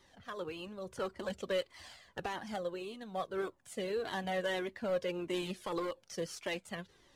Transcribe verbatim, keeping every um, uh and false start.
Halloween. We'll talk a little bit about Halloween and what they're up to. I know they're recording the follow-up to Straight Out